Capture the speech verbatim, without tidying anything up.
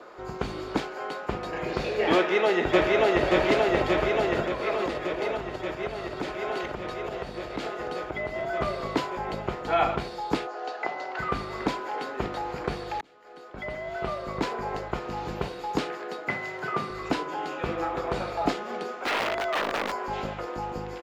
dua kilo aja, dua kilo aja, dua kilo aja, dua kilo aja, dua kilo aja, dua kilo aja, dua kilo aja, dua kilo aja, dua kilo aja, dua kilo aja. Ah.